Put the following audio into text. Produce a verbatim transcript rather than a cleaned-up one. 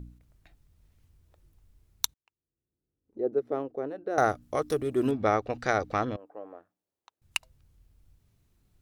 Ya de fan kwane da otododo no ba ko ka Kwame Nkrumah